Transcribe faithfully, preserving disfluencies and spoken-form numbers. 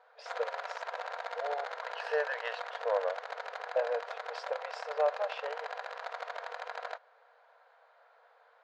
mister Beast. Bu iki senedir geçmiş sonra. Evet, mister Beast'in zaten şey